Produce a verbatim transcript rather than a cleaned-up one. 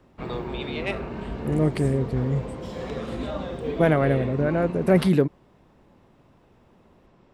Dormí bien. Ok, ok. Bueno, bueno, bueno, tra- no, tranquilo.